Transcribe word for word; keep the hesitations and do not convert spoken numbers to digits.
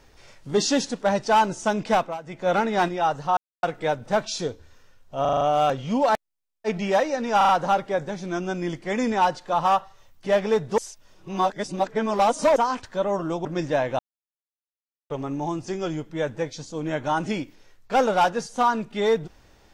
विशिष्ट पहचान संख्या प्राधिकरण यानी आधार के अध्यक्ष यू आई डी आई यानी आधार के अध्यक्ष नंदन नीलकेणी ने आज कहा कि अगले दो इस मौके में साठ करोड़ लोगों को मिल जाएगा। मनमोहन सिंह और यूपीए अध्यक्ष सोनिया गांधी कल राजस्थान के